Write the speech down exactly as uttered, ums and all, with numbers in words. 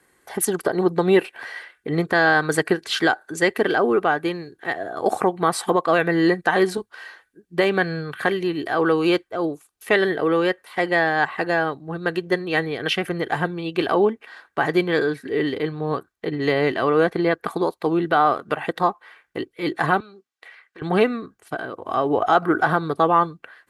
تحسش بتأنيب الضمير ان انت ما ذاكرتش. لا، ذاكر الاول وبعدين آه، اخرج مع صحابك او اعمل اللي انت عايزه. دايما خلي الاولويات، او فعلا الاولويات حاجه حاجه مهمه جدا. يعني انا شايف ان الاهم يجي الاول، بعدين ال- ال- المه... ال- الاولويات اللي هي بتاخد وقت طويل بقى براحتها. ال- الاهم المهم ف... او قبله الاهم طبعا.